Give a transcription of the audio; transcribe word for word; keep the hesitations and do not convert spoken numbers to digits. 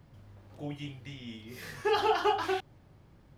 กูยิงดี